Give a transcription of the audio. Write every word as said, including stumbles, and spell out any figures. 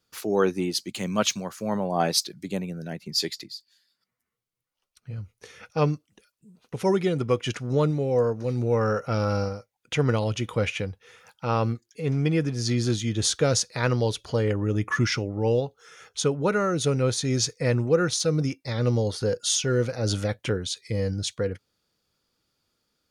before these became much more formalized beginning in the nineteen sixties. Yeah. Um, before we get into the book, just one more, one more uh, terminology question. Um, in many of the diseases you discuss, animals play a really crucial role. So what are zoonoses, and what are some of the animals that serve as vectors in the spread of?